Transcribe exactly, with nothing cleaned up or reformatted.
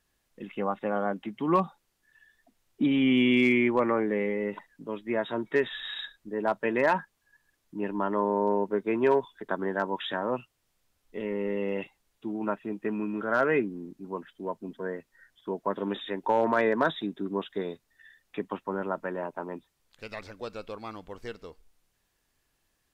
el que va a hacer ahora el título. Y bueno, el, dos días antes de la pelea, mi hermano pequeño, que también era boxeador, eh, tuvo un accidente muy muy grave y, y bueno, estuvo a punto de, estuvo cuatro meses en coma y demás, y tuvimos que, que posponer la pelea también. ¿Qué tal se encuentra tu hermano, por cierto?